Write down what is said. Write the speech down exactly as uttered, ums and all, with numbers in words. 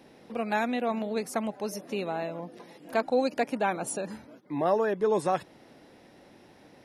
Dobro namjerom uvijek samo pozitiva, evo. Kako uvijek, tak i danas. Malo je bilo zahtjeva.